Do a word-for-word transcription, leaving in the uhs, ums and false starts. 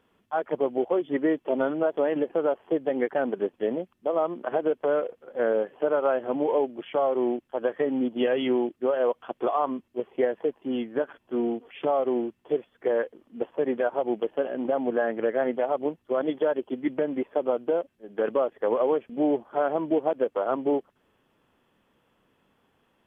ئاکە بە بۆ خۆیشی بێت تەنانە ناتوانێت لە سەدا سێ دەنگەکان بدەستێنێ بەڵام هەدەفە سەرەڕای هەموو ئەو بشار و قەدەخەی میدیایی و دوایەوە قەتڵعام و سیاسەتی زەخت و فشار و ترس کە بەسەریدا هەبوو بەسەر ئەندام و لایەنگرەکانیدا هەبوون توانی جارێکی دی بەندی سەدا دە دەرباز کە و ئەوەش بوو هەم بوو هەدەفە هەم بوو